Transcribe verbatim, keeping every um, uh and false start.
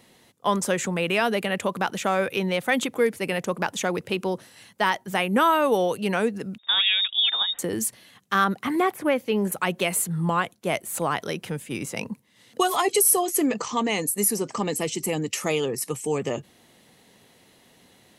on social media. They're going to talk about the show in their friendship groups. They're going to talk about the show with people that they know or, you know, the um, and that's where things, I guess, might get slightly confusing. Well, I just saw some comments. This was the comments, I should say, on the trailers before the